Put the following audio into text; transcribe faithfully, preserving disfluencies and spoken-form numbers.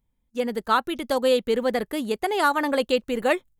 எனது காப்பீட்டுத் தொகையைப் பெறுவதற்கு எத்தனை ஆவணங்களைக் கேட்பீர்கள்?